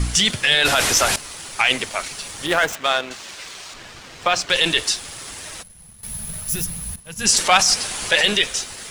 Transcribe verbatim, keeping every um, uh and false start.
Deep L hat gesagt, eingepackt. Wie heißt man? Fast beendet. Es ist, es ist fast beendet.